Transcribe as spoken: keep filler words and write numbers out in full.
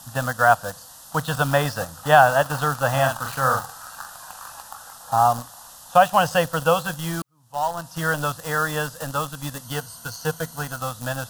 demographics, which is amazing. Yeah, that deserves a hand for sure. Um, so I just want to say, for those of you who volunteer in those areas and those of you that give specifically to those ministries,